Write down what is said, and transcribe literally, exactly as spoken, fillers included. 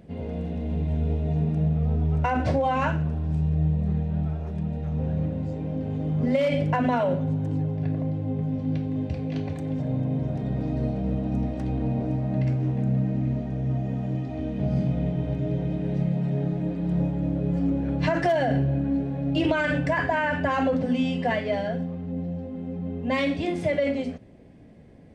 Aqua Le Amau. Haka Iman Kata Tamabli Kaya nineteen seventy